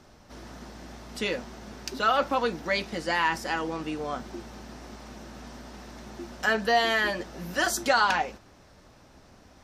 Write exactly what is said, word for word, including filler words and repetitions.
Two. So I would probably rape his ass at a one v one. And then this guy